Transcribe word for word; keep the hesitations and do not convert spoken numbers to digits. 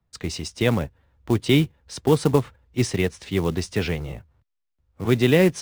системы, путей, способов и средств его достижения. Выделяется